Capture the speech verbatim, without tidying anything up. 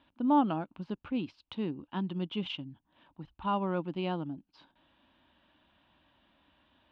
The monarch was a priest, too, and a magician, with power over the elements.